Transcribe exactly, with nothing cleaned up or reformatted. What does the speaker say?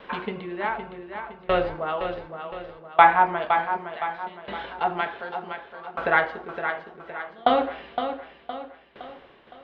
You can do that, do that as well as well as well. I have my I have my I have my of my personal that I took that I took that I took.